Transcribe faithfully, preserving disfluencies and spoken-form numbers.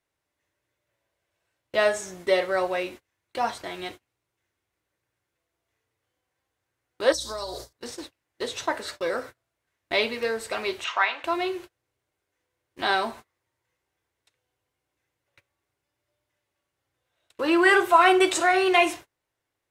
Yeah, this is Dead Railway. Gosh dang it. This rail, this is, this track is clear. Maybe there's gonna be a train coming? No. We will find the train, I